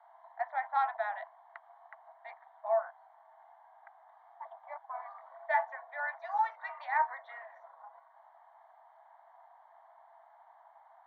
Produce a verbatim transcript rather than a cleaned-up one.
That's what I thought about it. Big fart. I think you're fart. That's a very. You always pick the averages.